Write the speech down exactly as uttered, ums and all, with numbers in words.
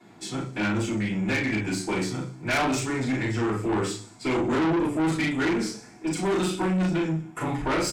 and this would be negative displacement. Now the spring's going to exert a force. So where will the force be greatest? It's where the spring has been compressed